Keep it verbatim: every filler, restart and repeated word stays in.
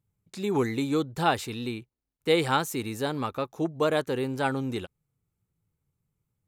कितली व्हडली योद्धा आशिल्ली तें ह्या सिरिजान म्हाका खूब बऱ्या तरेन जाणून दिलां.